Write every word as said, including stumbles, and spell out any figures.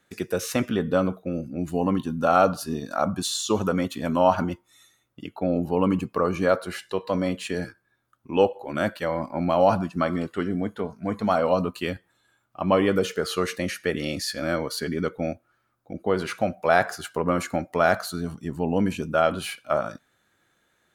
que está sempre lidando com um volume de dados absurdamente enorme e com um volume de projetos totalmente louco, né? Que é uma ordem de magnitude muito, muito maior do que a maioria das pessoas tem experiência, né? Você lida com, com coisas complexas, problemas complexos e, e volumes de dados uh,